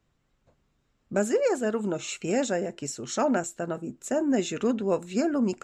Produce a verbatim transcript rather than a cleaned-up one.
Bazylia zarówno świeża, jak i suszona stanowi cenne źródło wielu mikroorganizmów.